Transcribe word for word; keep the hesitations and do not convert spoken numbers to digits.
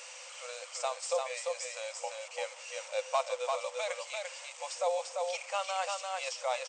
sam w sobie jest pomnikiem patodeweloperki. Powstało kilkanaście mieszkań